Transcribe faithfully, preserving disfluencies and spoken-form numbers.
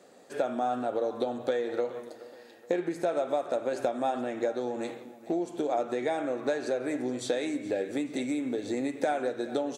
Questa manna pro Don Pedro, er bi stata fatta questa manna in Gadoni, custo a deganor dai arrivo in Saida e venti gimbes in Italia de Don